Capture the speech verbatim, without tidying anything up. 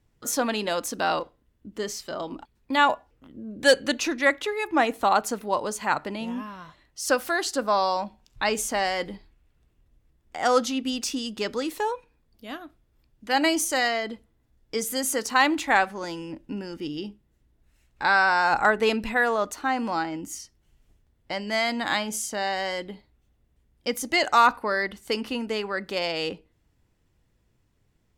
so many notes about this film. Now, the the trajectory of my thoughts of what was happening. Yeah. So first of all, I said L G B T Ghibli film. Yeah. Then I said, is this a time traveling movie? Uh, are they in parallel timelines? And then I said, it's a bit awkward thinking they were gay.